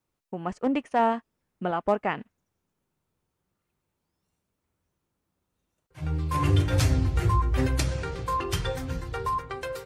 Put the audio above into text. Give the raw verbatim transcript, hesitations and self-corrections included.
Humas Undiksa melaporkan.